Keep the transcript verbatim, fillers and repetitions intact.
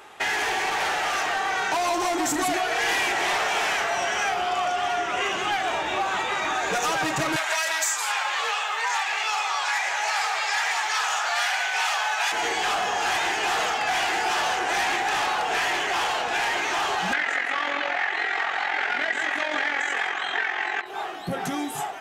All one is one. The up-and-coming artist. Mexico, Mexico has produced